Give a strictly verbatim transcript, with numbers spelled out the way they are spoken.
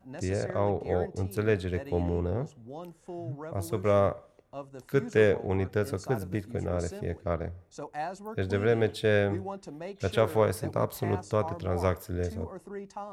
Fie au o înțelegere comună asupra câte unități sau câți bitcoin are fiecare. Deci de vreme ce pe acea foaie sunt absolut toate tranzacțiile sau